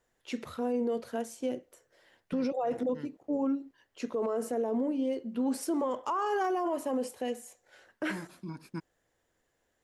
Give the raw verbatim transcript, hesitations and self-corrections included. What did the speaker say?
Tu prends une autre assiette, toujours avec l'eau qui Mhm. coule, tu commences à la mouiller doucement. Ah là là, moi ça me stresse.